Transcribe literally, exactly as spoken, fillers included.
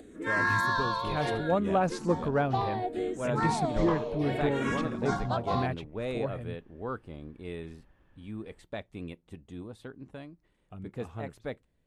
cast one last look around him, when and disappeared through a door which had opened like magic for him. The way of it working is you expecting it to do a certain thing, um, because expect